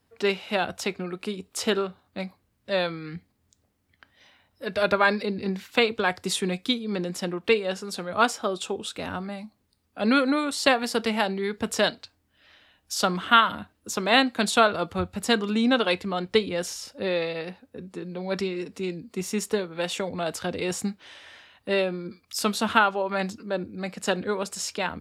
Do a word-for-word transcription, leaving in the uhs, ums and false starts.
det her teknologi til, ikke? Øhm, og der var en, en, en fabelagtig synergi med Nintendo D S'en, som jo også havde to skærme, ikke? Og nu, nu ser vi så det her nye patent, som har, som er en konsol, og på patentet ligner det rigtig meget en D S. Øh, det, nogle af de, de, de sidste versioner af tre D S'en, øh, som så har, hvor man, man, man kan tage den øverste skærm